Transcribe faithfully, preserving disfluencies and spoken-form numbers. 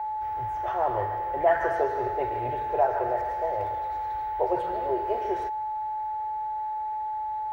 It's common, and that's associative thinking. You just put out the next thing. But what's really interesting